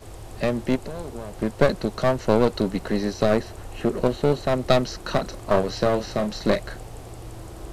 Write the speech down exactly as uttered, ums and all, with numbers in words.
And people who are prepared to come forward to be criticized should also sometimes cut ourselves some slack.